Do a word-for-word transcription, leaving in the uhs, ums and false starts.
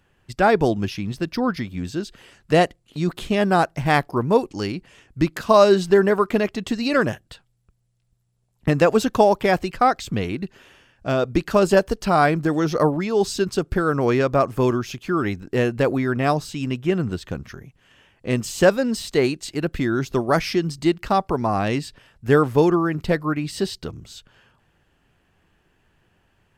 Diebold machines that Georgia uses that you cannot hack remotely because they're never connected to the internet. And that was a call Kathy Cox made uh, because at the time there was a real sense of paranoia about voter security uh, that we are now seeing again in this country. In seven states, it appears the Russians did compromise their voter integrity systems.